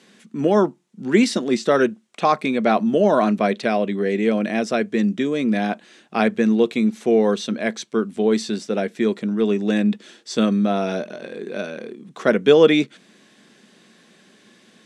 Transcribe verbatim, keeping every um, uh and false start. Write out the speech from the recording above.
more recently started talking about more on Vitality Radio, and as I've been doing that, I've been looking for some expert voices that I feel can really lend some uh, uh, credibility